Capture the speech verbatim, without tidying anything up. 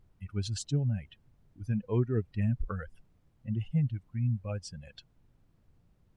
It was a still night, with an odor of damp earth and a hint of green buds in it.